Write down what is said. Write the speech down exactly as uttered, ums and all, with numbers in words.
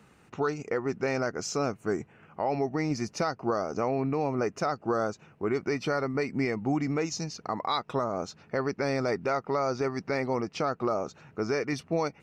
pray, everything like a sun face. All Marines is talk rods. I don't know them like talk rods, but if they try to make me a booty masons, I'm outlaws. Everything like Doc Laws, everything on the chalk laws. Because at this point,